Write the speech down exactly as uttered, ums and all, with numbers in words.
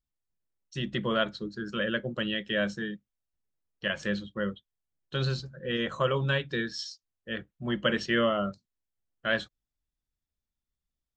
Sí, tipo Dark Souls, es la, es la compañía que hace, que hace esos juegos. Entonces, eh, Hollow Knight es, es muy parecido a, a eso.